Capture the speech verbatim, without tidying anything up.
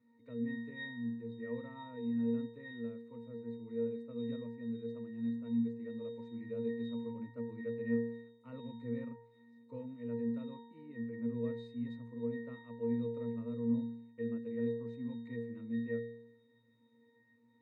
Musicalmente, desde ahora y en adelante, las fuerzas de seguridad del Estado ya lo hacían desde esta mañana, están investigando la posibilidad de que esa furgoneta pudiera tener algo que ver con el atentado y, en primer lugar, si esa furgoneta ha podido trasladar o no el material explosivo que finalmente ha